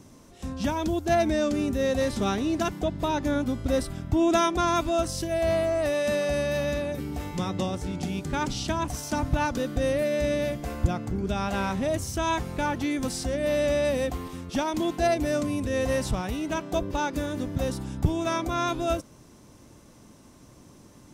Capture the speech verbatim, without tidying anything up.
Já mudei meu endereço, ainda tô pagando o preço por amar você. Uma dose de cachaça pra beber, pra curar a ressaca de você. Já mudei meu endereço, ainda tô pagando o preço por amar você.